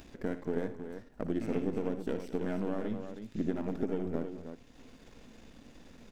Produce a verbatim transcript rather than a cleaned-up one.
taká ako je a bude sa rozhodovať až v tom januári, kde nám odchádzajú hrať.